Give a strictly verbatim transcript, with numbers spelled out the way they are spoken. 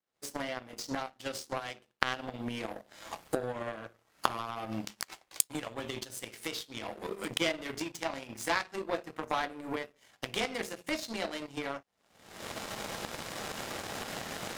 lamb. It's not just like animal meal or, um, you know, where they just say fish meal. Again, they're detailing exactly what they're providing you with. Again, there's a fish meal in here.